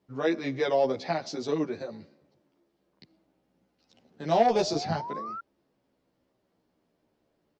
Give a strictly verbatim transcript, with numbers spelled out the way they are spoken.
and rightly get all the taxes owed to him. And all this is happening.